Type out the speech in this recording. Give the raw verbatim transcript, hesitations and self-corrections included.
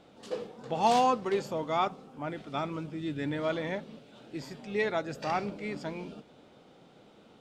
बहुत बड़ी सौगात माननीय प्रधानमंत्री जी देने वाले हैं, इसलिए राजस्थान की संग